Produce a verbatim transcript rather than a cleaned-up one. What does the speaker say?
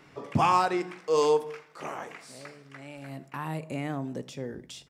the body of Christ. Amen. I am the church.